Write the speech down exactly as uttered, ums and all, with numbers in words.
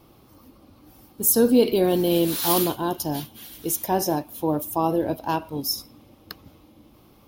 The Soviet-era name Alma-Ata is Kazakh for "father of apples".